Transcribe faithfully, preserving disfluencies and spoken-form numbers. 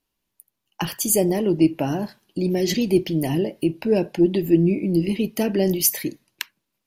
Artisanale au départ, l'imagerie d'Épinal est peu à peu devenue une véritable industrie.